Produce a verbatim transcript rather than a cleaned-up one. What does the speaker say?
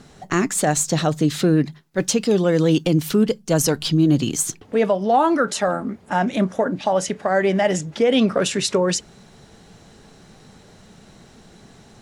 access to healthy food, particularly in food desert communities. We have a longer term um, important policy priority, and that is getting grocery stores